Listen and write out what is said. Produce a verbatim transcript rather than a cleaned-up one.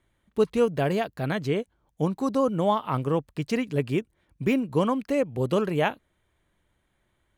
ᱯᱟᱹᱛᱭᱟᱹᱣ ᱫᱟᱲᱮᱭᱟᱜ ᱠᱟᱱᱟ ᱡᱮ ᱩᱱᱠᱩ ᱫᱚ ᱱᱚᱶᱟ ᱟᱸᱜᱨᱚᱯ ᱠᱤᱪᱨᱤᱡ ᱞᱟᱹᱜᱤᱫ ᱵᱤᱱ ᱜᱚᱱᱚᱝ ᱛᱮ ᱵᱚᱫᱚᱞ ᱨᱮᱭᱟᱜ